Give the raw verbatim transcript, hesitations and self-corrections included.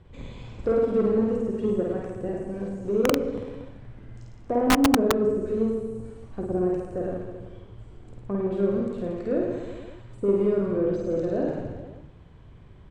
Donc, il y a de nombreuses surprises à Baxter S V. Den größte Preis hazırlamakta oyuncum çünkü seviyorum böyle şeyleri.